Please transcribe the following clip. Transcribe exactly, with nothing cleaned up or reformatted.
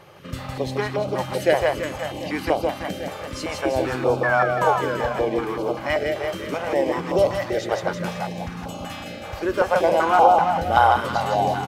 そしてろくせん、きゅうせん、小さな電動から大きな電動リールを使って運命の息で増やしました。釣れた魚はラーメンや